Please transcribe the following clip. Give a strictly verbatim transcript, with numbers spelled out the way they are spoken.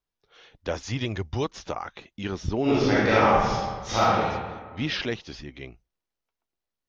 Dass sie den Geburtstag ihres Sohnes vergaß, zeigt, wie schlecht es ihr ging.